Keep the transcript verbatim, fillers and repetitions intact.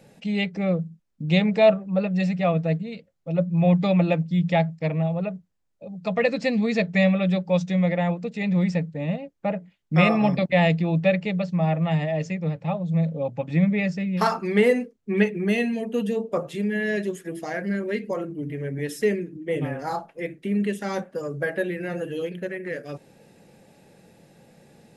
कि एक गेम का मतलब जैसे क्या होता है कि मतलब मोटो मतलब कि क्या करना मतलब कपड़े तो चेंज हो ही सकते हैं, मतलब जो कॉस्ट्यूम वगैरह है वो तो चेंज हो ही सकते हैं, पर मेन हाँ मोटो हाँ क्या है कि उतर के बस मारना है, ऐसे ही तो है था उसमें, पबजी में भी ऐसे ही है। हाँ। मेन मे, मेन मोटो जो पबजी में है, जो फ्री फायर में है, वही कॉल ऑफ ड्यूटी में भी है, सेम मेन है। हाँ आप एक टीम के साथ बैटल एरिया में ज्वाइन करेंगे,